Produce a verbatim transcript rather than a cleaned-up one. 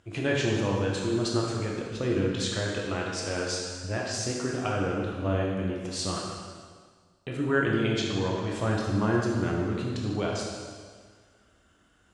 In connection with all this, we must not forget that Plato described Atlantis as that sacred island lying beneath the sun. Everywhere in the ancient world, we find the minds of men looking to the west,